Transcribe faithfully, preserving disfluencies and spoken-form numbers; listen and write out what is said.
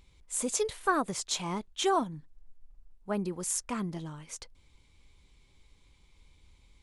Sit in Father's chair, John. Wendy was scandalised.